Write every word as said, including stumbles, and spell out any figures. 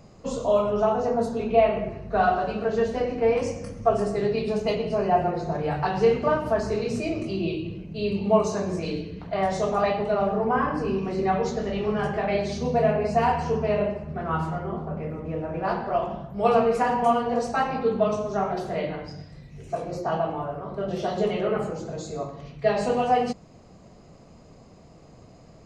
O nosaltres hem expliquem que patir pressió estètica és pels estereotips estètics al llarg de la història. Exemple facilíssim i molt senzill. Som a l'època dels romans i imagineu-vos que tenim un cabell super arrissat, super... bueno, afro no, perquè no havien arribat, però molt arrissat, molt encrespat i tu et vols posar unes trenes, perquè està de moda, no? Doncs això et genera una frustració. Que són els anys